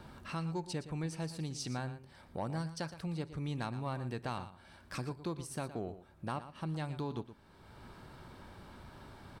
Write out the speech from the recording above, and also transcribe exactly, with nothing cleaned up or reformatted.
한국 제품을 살 수는 있지만 워낙 짝퉁 제품이 난무하는 데다 가격도 비싸고 납 함량도 높